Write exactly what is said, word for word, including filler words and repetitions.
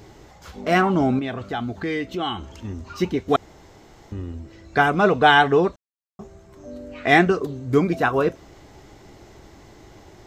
eo nó mẹ rồi chạm một kê chọn chỉ cái quay cả mấy lục gà đốt em được đúng cái chảo ấy